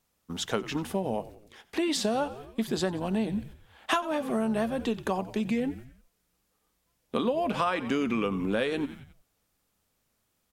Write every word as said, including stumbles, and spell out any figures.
Coaching four. Please, sir, if there's anyone in, however and ever did God begin? The Lord High Doodlem lay in...